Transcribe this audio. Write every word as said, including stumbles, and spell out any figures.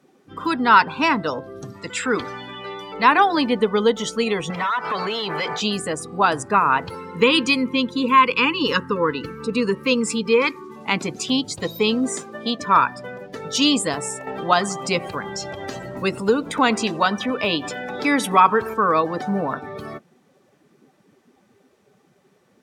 could not handle the truth. Not only did the religious leaders not believe that Jesus was God, they didn't think he had any authority to do the things he did and to teach the things he taught. Jesus was different. With Luke twenty, one through eight, here's Robert Furrow with more.